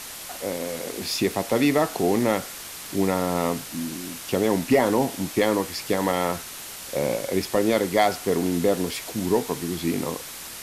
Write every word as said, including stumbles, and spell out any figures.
eh, si è fatta viva con una, chiamiamo un piano, un piano che si chiama eh, risparmiare gas per un inverno sicuro, proprio così, no?